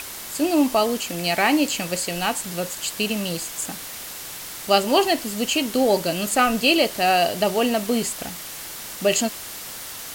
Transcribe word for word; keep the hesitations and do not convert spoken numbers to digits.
Сына мы получим не ранее, чем восемнадцать-двадцать четыре месяца. Возможно, это звучит долго, но на самом деле это довольно быстро. Большинство